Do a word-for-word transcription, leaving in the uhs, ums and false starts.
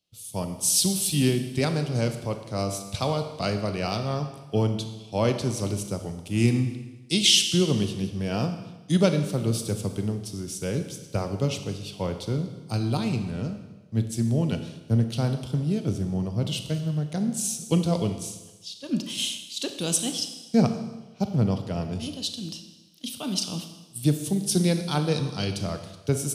von Zu viel, der Mental Health Podcast, powered by Valeara. Und heute soll es darum gehen, ich spüre mich nicht mehr, über den Verlust der Verbindung zu sich selbst. Darüber spreche ich heute alleine mit Simone. Wir haben eine kleine Premiere, Simone. Heute sprechen wir mal ganz unter uns. Stimmt, stimmt, du hast recht. Ja, hatten wir noch gar nicht. Nee, das stimmt. Ich freue mich drauf. Wir funktionieren alle im Alltag. Das ist